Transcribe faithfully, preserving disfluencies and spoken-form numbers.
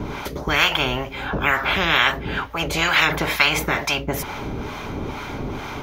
plaguing our path, we do have to face that deepest